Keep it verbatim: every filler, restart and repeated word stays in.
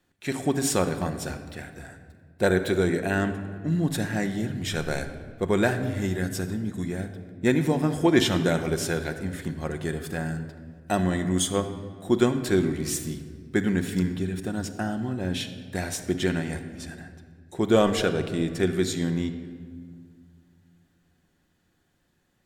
که خود سارقان ضبط کردند. در ابتدای امر اون متحیر می شود و با لحنی حیرت زده می گوید یعنی واقعا خودشان در حال سرقت این فیلم ها را گرفتند؟ اما این روزها کدام تروریستی بدون فیلم گرفتن از اعمالش دست به جنایت می زند؟ کدام شبکه تلویزیونی